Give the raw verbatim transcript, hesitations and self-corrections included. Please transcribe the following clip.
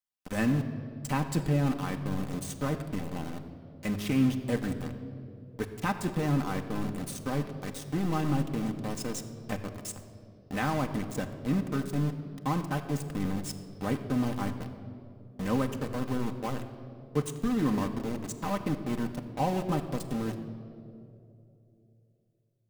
Then, Tap to Pay on iPhone and Stripe came along and changed everything. With Tap to Pay on iPhone and Stripe, I streamlined my payment process effortlessly. Now I can accept in-person, contactless payments right from my iPhone. No extra hardware required. What's truly remarkable is how I can cater to all of my customers